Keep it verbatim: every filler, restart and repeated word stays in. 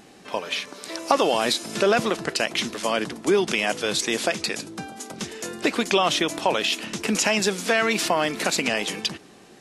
polish. Otherwise, the level of protection provided will be adversely affected. Liquid Glass Shield polish contains a very fine cutting agent